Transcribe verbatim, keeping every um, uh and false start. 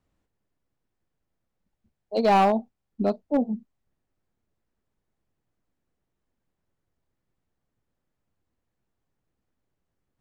Legal. Bacana.